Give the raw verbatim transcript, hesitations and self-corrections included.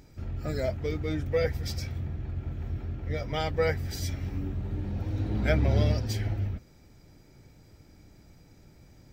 I got Boo Boo's breakfast. I got my breakfast and my lunch.